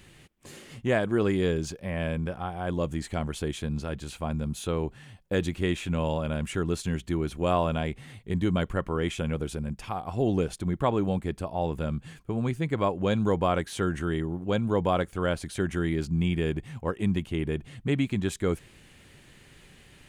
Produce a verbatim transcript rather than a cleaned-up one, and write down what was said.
Yeah, it really is. And I, I love these conversations. I just find them so educational, and I'm sure listeners do as well. And I, in doing my preparation, I know there's an entire whole list, and we probably won't get to all of them. But when we think about when robotic surgery, when robotic thoracic surgery is needed or indicated, maybe you can just go